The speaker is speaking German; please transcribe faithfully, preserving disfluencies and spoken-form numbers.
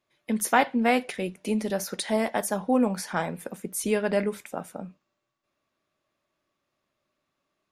Im Zweiten Weltkrieg diente das Hotel als Erholungsheim für Offiziere der Luftwaffe.